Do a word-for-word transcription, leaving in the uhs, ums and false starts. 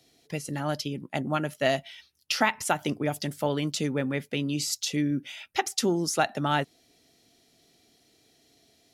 personality. And one of the traps I think we often fall into when we've been used to perhaps tools like the Myers